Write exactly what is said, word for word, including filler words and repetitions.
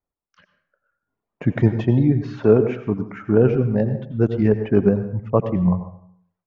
To continue his search for the treasure meant that he had to abandon Fatima.